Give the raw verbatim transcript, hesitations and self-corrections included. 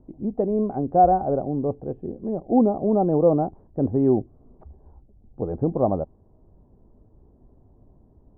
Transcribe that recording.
I tenim encara, a veure, un, dos, tres, mira, una, una neurona que ens diu, podem fer un programa de